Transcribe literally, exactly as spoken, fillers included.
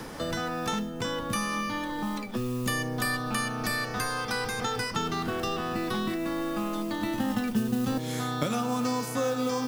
And I wanna follow